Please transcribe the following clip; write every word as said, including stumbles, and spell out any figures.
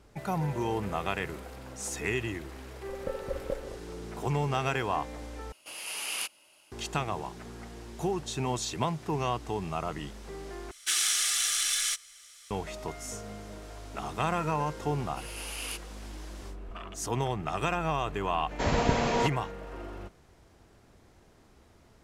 山間部を流れる清流。この流れは北川、高知の四万十川と並びの一つ長良川となる。その長良川では今